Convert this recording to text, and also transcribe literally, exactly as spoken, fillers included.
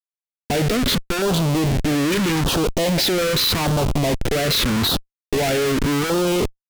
I don't suppose you'd be willing to answer some of my questions while Roy